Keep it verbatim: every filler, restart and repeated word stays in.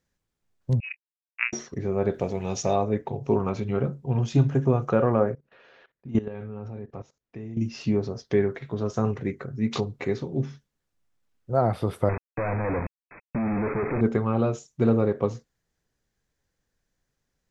Uf, esas arepas son asadas de como por una señora. Uno siempre que va a carro la ve. Y ella vende unas arepas deliciosas, pero qué cosas tan ricas. Y con queso, uff. Ah, eso está bueno. Ese tema de las, de las arepas